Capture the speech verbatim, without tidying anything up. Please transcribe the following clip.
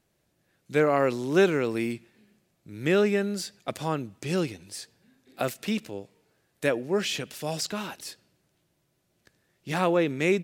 There are literally millions upon billions of people that worship false gods. Yahweh made